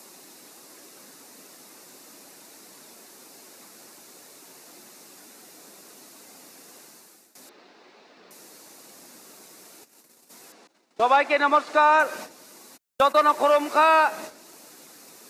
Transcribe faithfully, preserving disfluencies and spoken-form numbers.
সবাইকে নমস্কার। যতন খরমখা